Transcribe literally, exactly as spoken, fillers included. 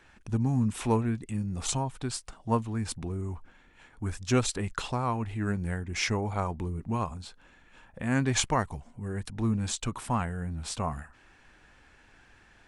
The moon floated in the softest, loveliest blue, with just a cloud here and there to show how blue it was, and a sparkle where its blueness took fire in a star.